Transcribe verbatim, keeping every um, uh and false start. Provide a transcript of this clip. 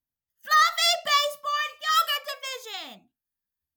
Fluffy Baseboard Yoga Division!